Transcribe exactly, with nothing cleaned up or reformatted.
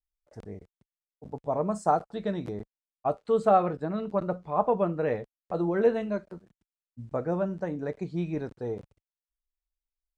ಒಬ್ಬ ಪರಮ ಸಾತ್ವಿಕನಿಗೆ ಹತ್ತು ಸಾವಿರ ಜನನ ಕೊಂದ ಪಾಪ ಬಂದ್ರೆ ಅದು ಒಳ್ಳೇದು ಹೆಂಗಾಗ್ತದೆ? ಭಗವಂತ ಲೆಕ್ಕ ಹೀಗಿರುತ್ತೆ.